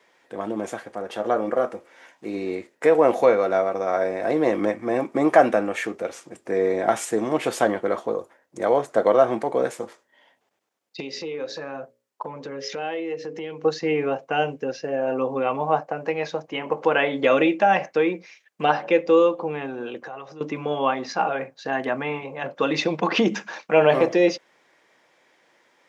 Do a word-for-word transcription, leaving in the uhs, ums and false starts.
te mando un mensaje para charlar un rato. Y qué buen juego, la verdad. Eh, a mí me, me, me, me encantan los shooters. Este, hace muchos años que los juego. ¿Y a vos te acordás un poco de esos? Sí, sí, o sea, Counter-Strike de ese tiempo sí, bastante. O sea, lo jugamos bastante en esos tiempos por ahí. Y ahorita estoy más que todo con el Call of Duty Mobile, ¿sabes? O sea, ya me actualicé un poquito. Pero no es que estoy diciendo